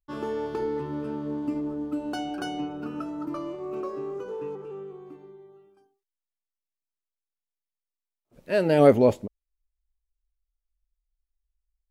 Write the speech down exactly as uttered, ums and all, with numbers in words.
And now I've lost my